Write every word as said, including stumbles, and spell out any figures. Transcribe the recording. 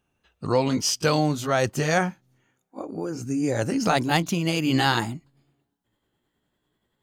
The Rolling Stones right there. What was the year? I think it's like nineteen eighty-nine.